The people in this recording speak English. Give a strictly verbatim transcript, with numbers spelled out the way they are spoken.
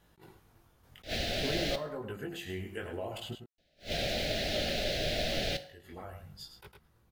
Leonardo da Vinci got lost in his lines.